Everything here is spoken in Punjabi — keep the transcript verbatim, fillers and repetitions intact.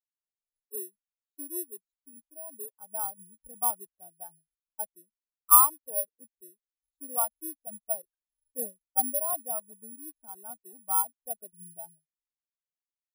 ਇਹ ਸ਼ੁਰੂ ਵਿੱਚ ਫੀਸੜਿਆਂ ਦੇ ਆਧਾਰ ਨੂੰ ਪ੍ਰਭਾਵਿਤ ਕਰਦਾ ਹੈ ਅਤੇ ਆਮ ਤੌਰ ਉੱਤੇ ਸ਼ੁਰੂਆਤੀ ਸੰਪਰਕ ਤੋਂ ਪੰਦਰਾਂ ਜਾਂ ਵਧੇਰੇ ਸਾਲਾਂ ਤੋਂ ਬਾਅਦ ਪ੍ਰਗਟ ਹੁੰਦਾ ਹੈ।